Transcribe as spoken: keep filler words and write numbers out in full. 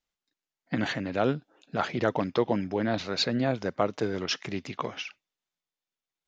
En general, la gira contó con buenas reseñas de parte de los críticos.